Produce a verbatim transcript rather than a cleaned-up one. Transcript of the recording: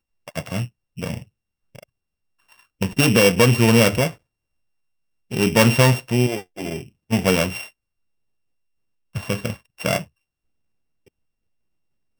D'accord? Donc, ok, ben, bonne journée à toi et bonne chance pour ton voyage. Ciao.